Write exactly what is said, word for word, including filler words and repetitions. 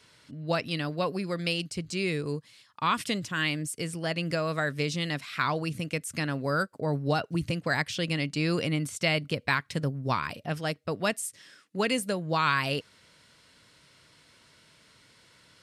what, you know, what we were made to do oftentimes is letting go of our vision of how we think it's going to work or what we think we're actually going to do, and instead get back to the why of like, but what's, what is the why?